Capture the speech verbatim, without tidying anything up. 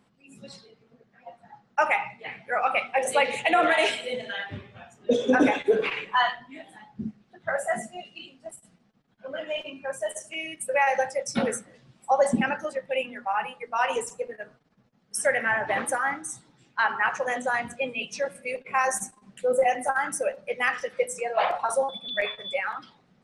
Okay. Yeah. You're, okay. I just like, I know I'm ready. Okay. Um, the processed food, you can just, eliminating processed foods, the way I looked at it too is all these chemicals you're putting in your body, your body is given a certain amount of enzymes, um, natural enzymes. In nature, food has those enzymes, so it, it naturally fits together like a puzzle and can break them down.